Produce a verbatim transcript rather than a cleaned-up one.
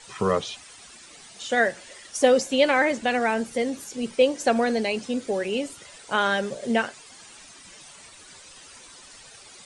for us? Sure. So C N R has been around since, we think, somewhere in the nineteen forties. Um, not